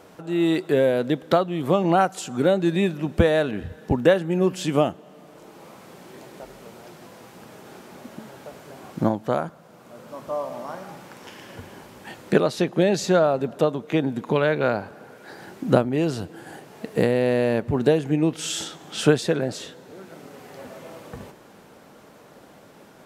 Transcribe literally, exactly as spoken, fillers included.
De, é, deputado Ivan Natsio, grande líder do P L, por dez minutos, Ivan. Não está? Não está online? Pela sequência, deputado Kennedy, colega da mesa, é, por dez minutos, Sua Excelência.